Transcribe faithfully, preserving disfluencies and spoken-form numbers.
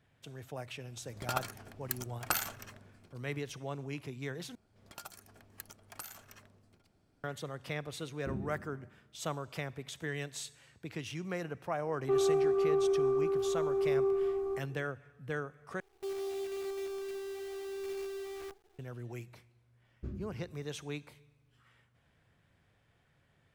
some reflection and say, God, what do you want? Or maybe it's one week a year. Isn't parents on our campuses, we had a record summer camp experience because you made it a priority to send your kids to a week of summer camp, and they're they're Christian every week. You know what hit me this week?